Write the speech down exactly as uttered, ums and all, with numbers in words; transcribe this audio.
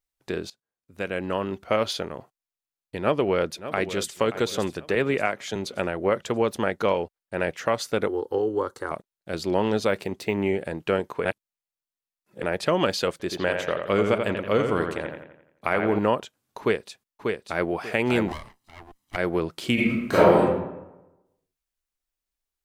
that are non-personal. In other words, In other I words, just focus I on the daily actions and I work towards my goal, and I trust that it will all work out as long as I continue and don't quit. And I tell myself this mantra over and over again. I will not quit. Quit. I will hang in. I will keep going.